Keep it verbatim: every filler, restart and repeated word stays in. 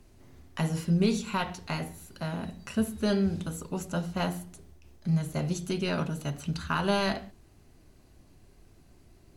Also für mich hat als äh, Christin das Osterfest eine sehr wichtige oder sehr zentrale